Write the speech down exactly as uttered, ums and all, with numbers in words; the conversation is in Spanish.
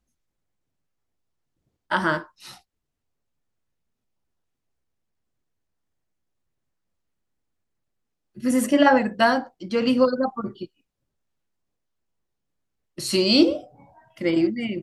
Ajá. Pues es que la verdad, yo elijo esa porque sí, increíble.